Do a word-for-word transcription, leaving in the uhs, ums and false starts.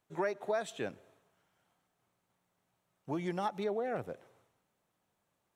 great question. Will you not be aware of it?